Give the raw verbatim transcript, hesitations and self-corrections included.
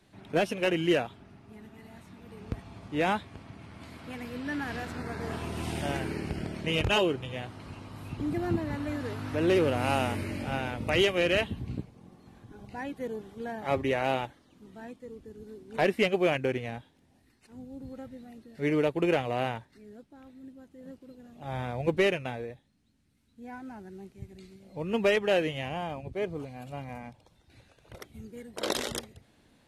Ration card இல்லையா? எனக்கு ration card இல்ல. ஏன்? எனக்கு இல்லண்ணா ரேஷன் கார்டு. நீங்க என்ன ஊர்? நீங்க இங்கதான் வெள்ளையூர். வெள்ளையூரா? பையன் பேரு பாய் தெரு இருக்குல்ல? அப்படியா? பாய் தெரு தெரு. அரிசி எங்க போய் வாங்கிட்டு வரீங்க? வீடு கூட போய் வாங்கிட்டு. வீடு கூட குடுக்குறாங்களா? ஏதோ பாவம்னு பார்த்து ஏதோ குடுக்குறாங்க. உங்க பேர் என்ன? அது ஏன்னா அதெல்லாம் கேக்குறீங்க? ஒன்னும் பயப்படாதீங்க, உங்க பேர் சொல்லுங்க. என்னங்க? என் பேரு